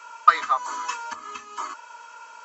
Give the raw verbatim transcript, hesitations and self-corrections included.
ไปครับ